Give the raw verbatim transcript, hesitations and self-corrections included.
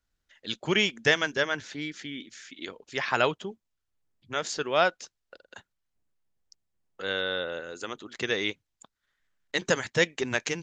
الكوري دايما دايما في في في في حلاوته، في نفس الوقت آه زي ما تقول كده ايه، انت محتاج انك انت